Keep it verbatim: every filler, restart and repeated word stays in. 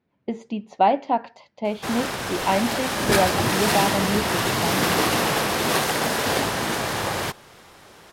ist die Zweitakttechnik die einzig realisierbare Möglichkeit.